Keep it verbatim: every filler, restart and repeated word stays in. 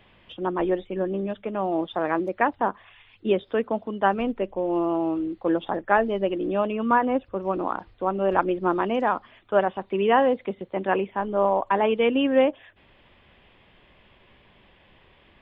personas mayores y los niños que no salgan de casa. Y estoy conjuntamente con, con los alcaldes de Griñón y Humanes, pues bueno, actuando de la misma manera. Todas las actividades que se estén realizando al aire libre,